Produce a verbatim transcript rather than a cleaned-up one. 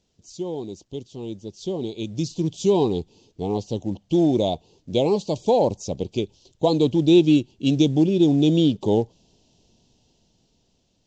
spersonalizzazione e distruzione della nostra cultura, della nostra forza, perché quando tu devi indebolire un nemico